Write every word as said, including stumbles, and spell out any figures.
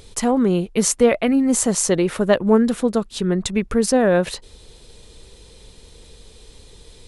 Tell me, is there any necessity for that wonderful document to be preserved?